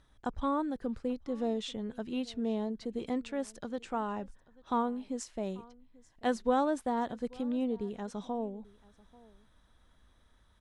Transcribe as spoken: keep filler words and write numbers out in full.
Upon the complete devotion of each man to the interest of the tribe hung his fate, as well as that of the community as a whole.